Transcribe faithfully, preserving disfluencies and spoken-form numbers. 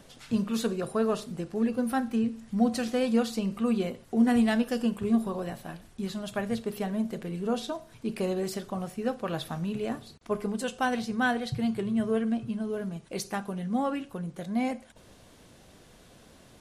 incluso videojuegos de público infantil, muchos de ellos se incluye una dinámica que incluye un juego de azar. Y eso nos parece especialmente peligroso y que debe de ser conocido por las familias, porque muchos padres y madres creen que el niño duerme y no duerme. Está con el móvil, con internet.